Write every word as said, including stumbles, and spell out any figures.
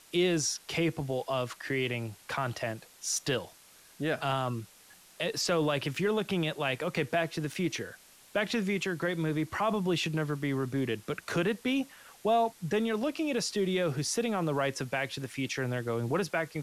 is capable of creating content still. Yeah. Um, so like if you're looking at like, okay, Back to the Future, Back to the Future, great movie, probably should never be rebooted, but could it be? Well, then you're looking at a studio who's sitting on the rights of Back to the Future and they're going, what is Back